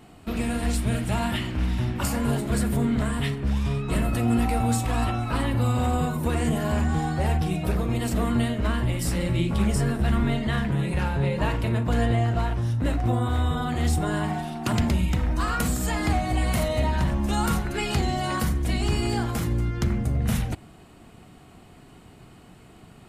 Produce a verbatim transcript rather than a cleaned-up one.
No quiero despertar, hacerlo después de fumar. Ya no tengo nada que buscar, algo fuera de aquí. Tú combinas con el mar, ese bikini se ve fenomenal. No hay gravedad que me pueda elevar, me pones mal a mí. Acelerando mi latido.